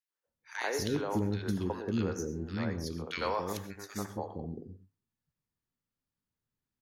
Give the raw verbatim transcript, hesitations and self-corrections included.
Heißgelaufene Trommelfressen neigen zu dauerhaften Verformungen.